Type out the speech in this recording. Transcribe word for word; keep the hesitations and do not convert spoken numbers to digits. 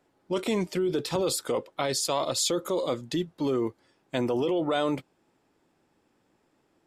Looking through the telescope, I saw a circle of deep blue, and the little round